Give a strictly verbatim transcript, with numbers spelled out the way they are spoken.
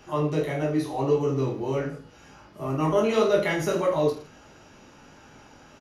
on the cannabis all over the world, uh, not only on the cancer but also